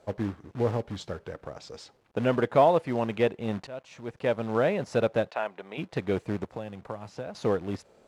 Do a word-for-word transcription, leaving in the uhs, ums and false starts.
help you, we'll help you start that process. The number to call if you want to get in touch with Kevin Ray and set up that time to meet to go through the planning process, or at least